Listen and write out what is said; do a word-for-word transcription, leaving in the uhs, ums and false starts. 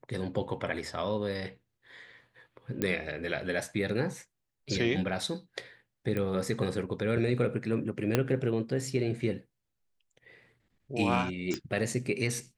quedó un poco paralizado de, de, de, la- de las piernas y el- Sí. un brazo. Pero así cuando se recuperó el médico, lo, lo lo primero que le preguntó es si era infiel. What? Y parece que es